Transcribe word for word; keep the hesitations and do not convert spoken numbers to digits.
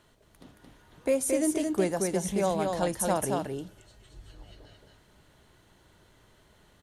Beth sydd yn digwydd os bydd rheola'n cael ei torri?